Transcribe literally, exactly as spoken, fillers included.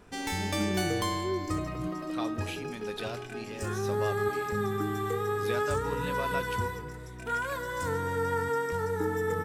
खामोशी में नजात भी है, सवाब भी है। ज्यादा बोलने वाला झूठ